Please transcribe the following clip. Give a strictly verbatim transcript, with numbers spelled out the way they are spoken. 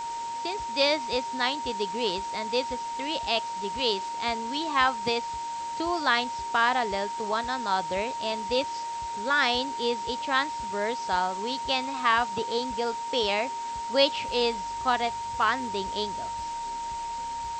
Since this is ninety degrees and this is three x degrees, and we have these two lines parallel to one another, and this line is a transversal, we can have the angle pair, which is corresponding angles.